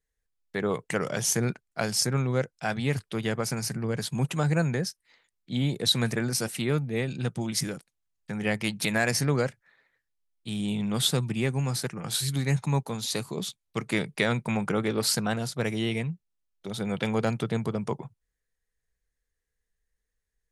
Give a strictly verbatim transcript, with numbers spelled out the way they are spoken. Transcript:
Pero claro, al ser, al ser un lugar abierto ya pasan a ser lugares mucho más grandes y eso me trae el desafío de la publicidad. Tendría que llenar ese lugar y no sabría cómo hacerlo. No sé si tú tienes como consejos, porque quedan como creo que dos semanas para que lleguen, entonces no tengo tanto tiempo tampoco.